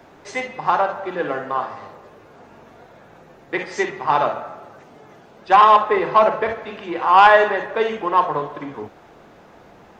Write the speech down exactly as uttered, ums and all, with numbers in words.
विकसित भारत के लिए लड़ना है। विकसित भारत जहां पे हर व्यक्ति की आय में कई गुना बढ़ोतरी हो,